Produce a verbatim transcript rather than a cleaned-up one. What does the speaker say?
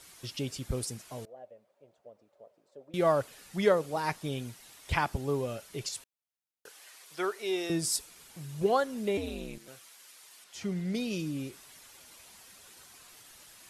is J T Poston's eleventh in twenty twenty. So we are we are lacking Kapalua experience. There is one name to me